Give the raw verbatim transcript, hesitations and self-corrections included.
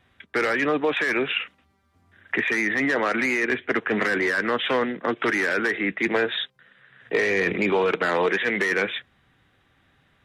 pero hay unos voceros que se dicen llamar líderes, pero que en realidad no son autoridades legítimas eh, ni gobernadores en veras,